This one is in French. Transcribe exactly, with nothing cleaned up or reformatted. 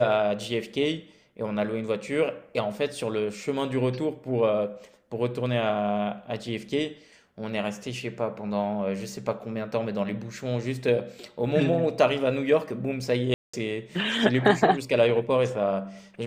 à J F K et on a loué une voiture. Et en fait, sur le chemin du retour pour, euh, pour retourner à, à J F K, on est resté, je sais pas, pendant euh, je sais pas combien de temps, mais dans les bouchons, juste euh, au moment où tu arrives à New York, boum, ça y est, c'est c'est les bouchons jusqu'à l'aéroport et ça. Et